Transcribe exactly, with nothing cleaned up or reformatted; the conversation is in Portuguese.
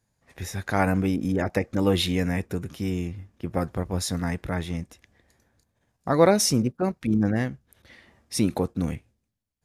Você pensa, caramba, e, e a tecnologia, né? Tudo que, que pode proporcionar aí pra gente. Agora sim, de Campina, né? Sim, continue.